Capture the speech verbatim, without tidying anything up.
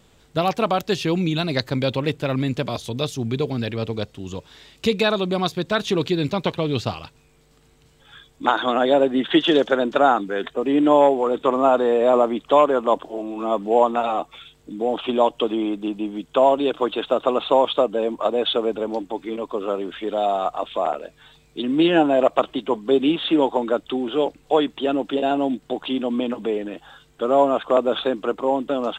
Dall'altra parte c'è un Milan che ha cambiato letteralmente passo da subito quando è arrivato Gattuso. Che gara dobbiamo aspettarci? Lo chiedo intanto a Claudio Sala. Ma è una gara difficile per entrambe. Il Torino vuole tornare alla vittoria dopo una buona, un buon filotto di, di, di vittorie, poi c'è stata la sosta, adesso vedremo un pochino cosa riuscirà a fare. Il Milan era partito benissimo con Gattuso, poi piano piano un pochino meno bene, però è una squadra sempre pronta, è una